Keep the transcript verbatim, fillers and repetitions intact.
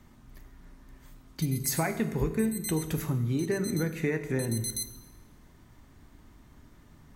Die zweite Brücke durfte von jedem überquert werden.